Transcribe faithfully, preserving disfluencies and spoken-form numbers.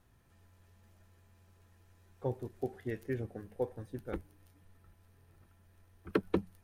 Quant aux propriétés, j'en compte trois principales.